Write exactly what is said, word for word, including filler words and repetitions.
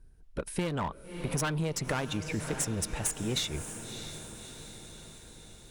But fear not, because I'm here to guide you through fixing this pesky issue.